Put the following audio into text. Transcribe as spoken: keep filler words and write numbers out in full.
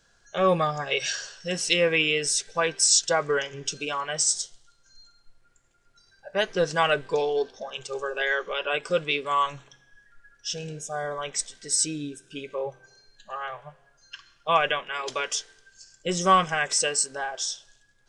Oh my, this Eevee is quite stubborn, to be honest. I bet there's not a goal point over there, but I could be wrong. Shane Fire likes to deceive people. Wow. Oh, I don't know, but his ROM hack says that.